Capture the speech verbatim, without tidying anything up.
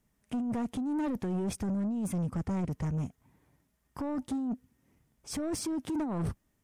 金が気になるという人のニーズに応えるため、公金、招集機能を